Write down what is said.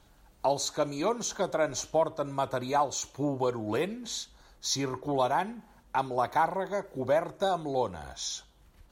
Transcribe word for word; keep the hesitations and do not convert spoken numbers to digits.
Els camions que transporten materials pulverulents circularan amb la càrrega coberta amb lones.